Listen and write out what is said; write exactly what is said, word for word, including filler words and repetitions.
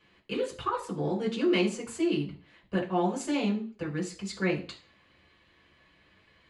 It is possible that you may succeed, but all the same, the risk is great.